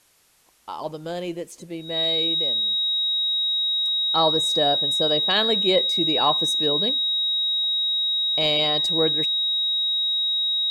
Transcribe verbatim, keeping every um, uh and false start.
all the money that's to be made and all this stuff. And so they finally get to the office building and to where they're